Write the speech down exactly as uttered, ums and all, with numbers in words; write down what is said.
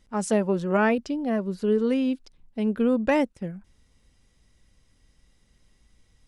As I was writing, I was relieved and grew better.